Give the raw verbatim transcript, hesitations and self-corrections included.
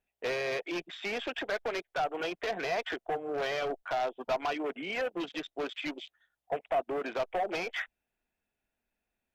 É, e se isso estiver conectado na internet, como é o caso da maioria dos dispositivos computadores atualmente,